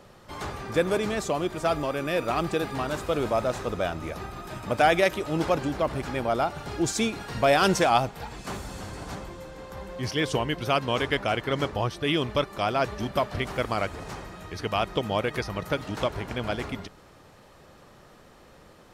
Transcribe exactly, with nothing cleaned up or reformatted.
जनवरी में स्वामी प्रसाद मौर्य ने रामचरितमानस पर विवादास्पद बयान दिया। बताया गया कि उन पर जूता फेंकने वाला उसी बयान से आहत था, इसलिए स्वामी प्रसाद मौर्य के कार्यक्रम में पहुंचते ही उन पर काला जूता फेंक कर मारा गया। इसके बाद तो मौर्य के समर्थक जूता फेंकने वाले की